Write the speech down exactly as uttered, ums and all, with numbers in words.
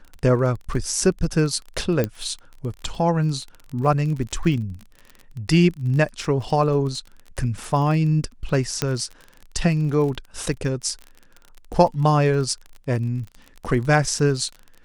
There are precipitous cliffs with torrents running between, deep natural hollows, confined places, tangled thickets, quagmires and crevasses,